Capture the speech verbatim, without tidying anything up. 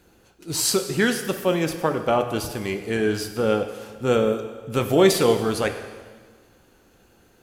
So here's the funniest part about this to me is the the the voiceover is like,